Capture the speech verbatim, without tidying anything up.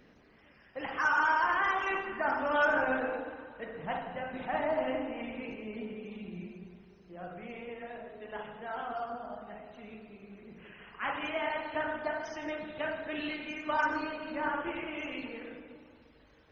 الحال الدهر تهدى بحيلي يا بيت الأحزان احكي عليك كم تقسم بكف اللي ديواني يا بيت